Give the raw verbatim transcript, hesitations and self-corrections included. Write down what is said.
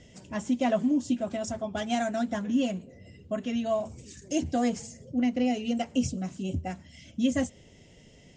Así que a los músicos que nos acompañaron hoy también, porque digo, esto es una entrega de vivienda, es una fiesta. Y esa es